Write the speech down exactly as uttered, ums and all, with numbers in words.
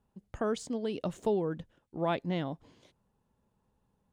personally afford right now.